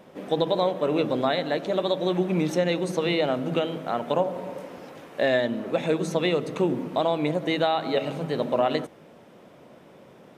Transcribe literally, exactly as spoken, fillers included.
qodobadan u qoray way badnaayeen laakiin labada qodob ugu muhiimsan ay ugu sabeeyaan bugan aan qoro een waxa ugu sabeeyay oo kow anoo mihnadayda iyo xirfadayda qoraalid